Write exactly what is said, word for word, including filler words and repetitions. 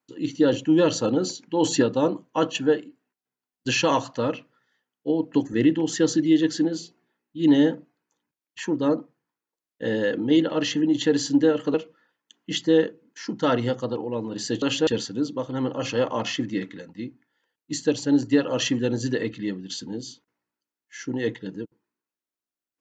ihtiyaç duyarsanız dosyadan aç ve dışa aktar. Outlook veri dosyası diyeceksiniz. Yine şuradan e, mail arşivin içerisinde arkadaşlar işte şu tarihe kadar olanları seçersiniz. Bakın hemen aşağıya arşiv diye eklendi. İsterseniz diğer arşivlerinizi de ekleyebilirsiniz. Şunu ekledim.